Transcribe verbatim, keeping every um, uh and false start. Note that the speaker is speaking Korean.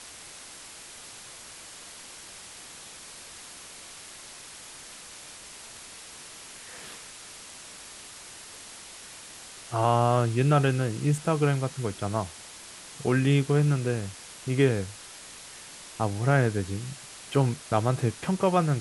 아, 옛날에는 인스타그램 같은 거 있잖아. 올리고 했는데 이게 아, 뭐라 해야 되지? 좀 남한테 평가받는